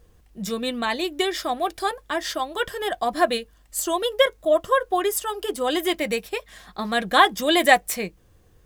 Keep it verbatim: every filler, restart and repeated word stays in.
জমির মালিকদের সমর্থন আর সংগঠনের অভাবে শ্রমিকদের কঠোর পরিশ্রমকে জলে যেতে দেখে আমার গা জ্বলে যাচ্ছে।